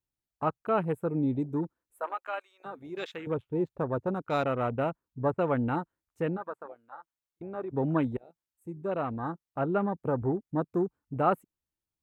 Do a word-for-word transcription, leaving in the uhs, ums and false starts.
ಅಕ್ಕ ಹೆಸರು ನೀಡಿದ್ದು ಸಮಕಾಲೀನ ವೀರಶೈವ ಶ್ರೇಷ್ಠ ವಚನಕಾರರಾದ ಬಸವಣ್ಣ, ಚೆನ್ನಬಸವಣ್ಣ, ಕಿನ್ನರಿ ಬೊಮ್ಮಯ್ಯ, ಸಿದ್ದರಾಮ, ಅಲ್ಲಮಪ್ರಭು ಮತ್ತು ದಾಸಿ